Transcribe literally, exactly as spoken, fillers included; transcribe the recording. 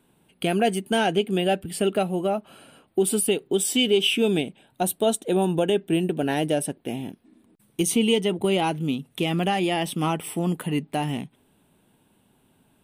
Camera जितना अधिक megapixel का होगा उससे उसी रेशियो में स्पष्ट एवं बड़े प्रिंट बनाए जा सकते हैं। इसीलिए जब कोई आदमी कैमरा या स्मार्टफोन खरीदता है